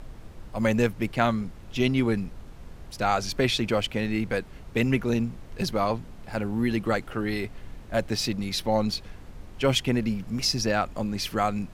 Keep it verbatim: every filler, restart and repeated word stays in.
I mean, they've become genuine stars, especially Josh Kennedy, but Ben McGlynn as well had a really great career at the Sydney Swans. Josh Kennedy misses out on this run